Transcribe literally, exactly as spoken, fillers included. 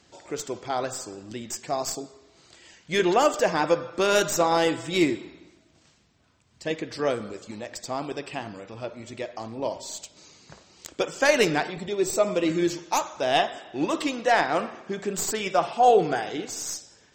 Crystal Palace or Leeds Castle. You'd love to have a bird's eye view. Take a drone with you next time with a camera. It'll help you to get unlost. But failing that, you could do with somebody who's up there looking down, who can see the whole maze,